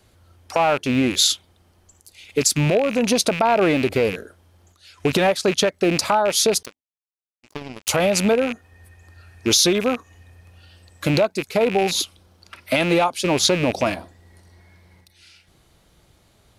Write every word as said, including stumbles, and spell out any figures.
prior to use. It's more than just a battery indicator. We can actually check the entire system, including the transmitter, receiver, conductive cables, and the optional signal clamp.